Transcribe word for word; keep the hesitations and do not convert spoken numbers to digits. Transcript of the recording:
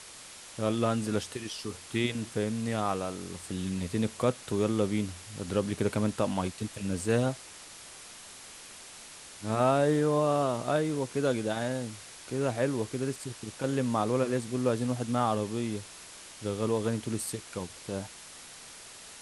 يلا هنزل اشتري الشورتين فاهمني على ال... في النتين الكات، ويلا بينا اضرب لي كده كمان طقميتين في النزاهة. ايوه ايوه كده يا جدعان، كده حلوه كده. لسه كنت بتكلم مع الولد اللي بيقول له عايزين واحد معاه عربيه، شغلوا اغاني طول السكه وبتاع.